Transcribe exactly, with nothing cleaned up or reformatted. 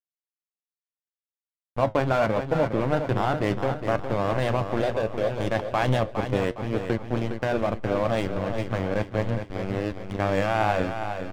No, pues la verdad, como tú lo mencionabas, de hecho, Barcelona me llama full la atención ir a España, porque de hecho yo soy full hincha del Barcelona y uno de mis mayores sueños es ir a ver al,